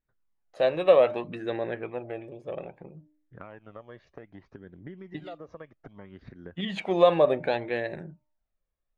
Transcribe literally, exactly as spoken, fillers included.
Sende de vardı o bir zamana kadar, belli bir zamana kadar. Ya aynen ama işte geçti benim. Bir Midilli Hiç, Adası'na gittim ben Yeşil'le. hiç kullanmadın kanka yani.